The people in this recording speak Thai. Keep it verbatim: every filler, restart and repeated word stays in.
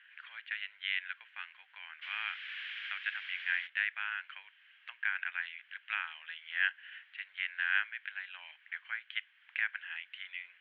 คอยใจเย็นๆแล้วก็ฟังเขาก่อนว่าเราจะทำยังไงได้บ้างเขาต้องการอะไรหรือเปล่าอะไรเงี้ยใจเย็นนะไม่เป็นไรหรอกเดี๋ยวค่อยคิดแก้ปัญหาอีกทีนึง